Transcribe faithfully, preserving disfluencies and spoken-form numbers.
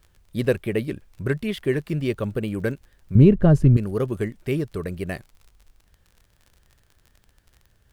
இதற்கிடையில், பிரிட்டிஷ் கிழக்கிந்திய கம்பெனியுடன் மீர் காசிமின் உறவுகள் தேயத் தொடங்கின.